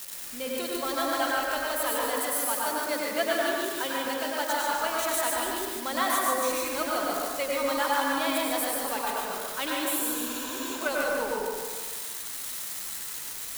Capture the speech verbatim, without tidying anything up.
नेतृत्वानं मला प्रकल्प चालवण्याचं स्वातंत्र्य दिलं नाही आणि प्रकल्पाच्या अपयशासाठी मलाच दोषी ठेवलं तेव्हा मला अन्याय झाल्यासारखं वाटलं आणि मी कळत होतो.